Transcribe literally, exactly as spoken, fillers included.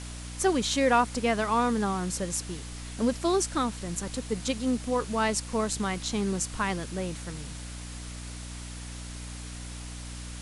So we sheered off together arm in arm, so to speak, and with fullest confidence I took the jigging port-wise course my chainless pilot laid for me.